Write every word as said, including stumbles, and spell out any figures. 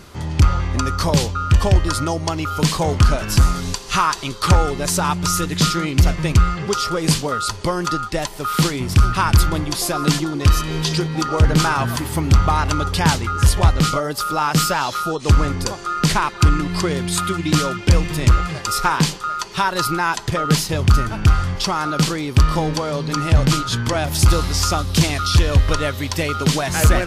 In the cold, cold is no money for cold cuts. Hot and cold, that's opposite extremes. I think, which way's worse, burn to death or freeze? Hot's when you selling units, strictly word of mouth. We from the bottom of Cali, that's why the birds fly south for the winter. Cop a new crib, studio built in. It's hot, hot as not Paris Hilton. Trying to breathe a cold world, inhale each breath. Still the sun can't chill, but every day the west set.